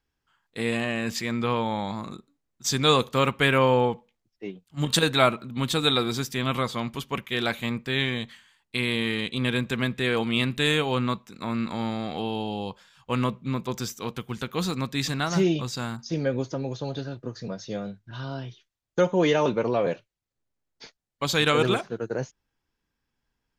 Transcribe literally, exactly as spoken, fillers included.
eh, siendo, siendo doctor, pero Sí, muchas de, la- muchas de las veces tienes razón, pues porque la gente eh, inherentemente o miente o no, te- o, o, o- o no, no te, o te oculta cosas, no te dice nada, o sí, sea, sí, me gusta, me gusta mucho esa aproximación. Ay, creo que voy a ir a volverla a ver. ¿vas a ir a Después de verla? buscar otras.